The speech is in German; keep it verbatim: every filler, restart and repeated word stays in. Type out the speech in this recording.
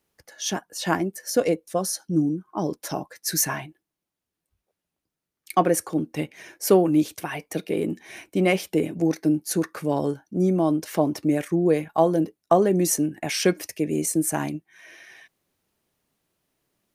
scheint so etwas nun Alltag zu sein. Aber es konnte so nicht weitergehen. Die Nächte wurden zur Qual. Niemand fand mehr Ruhe. Alle, alle müssen erschöpft gewesen sein.